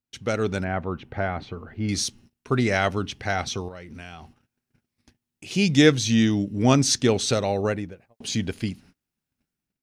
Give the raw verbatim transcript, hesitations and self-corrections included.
better than average passer. He's pretty average passer right now. He gives you one skill set already that helps you defeat